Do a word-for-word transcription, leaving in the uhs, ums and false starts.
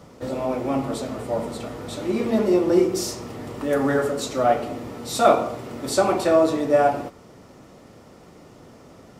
and only one percent were four-foot strikers. So even in the elites, they're rear-foot striking. So if someone tells you that